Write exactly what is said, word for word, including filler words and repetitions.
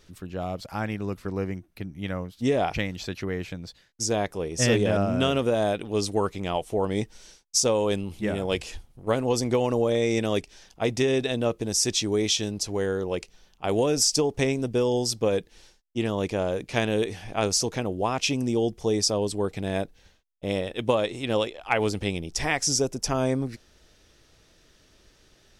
for jobs. I need to look for living, you know, yeah. change situations. Exactly. So and, yeah, uh, none of that was working out for me. So, and yeah. you know, like rent wasn't going away, you know, like I did end up in a situation to where like I was still paying the bills, but you know, like uh kind of, I was still kind of watching the old place I was working at. And, but you know, like I wasn't paying any taxes at the time.